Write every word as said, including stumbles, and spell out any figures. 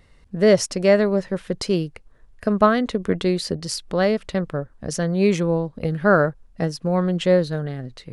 This, together with her fatigue, combined to produce a display of temper as unusual in her as Mormon Joe's own attitude.